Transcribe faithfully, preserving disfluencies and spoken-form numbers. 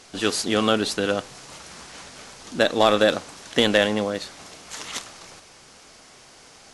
You'll you'll notice that uh that a lot of that thinned down anyways.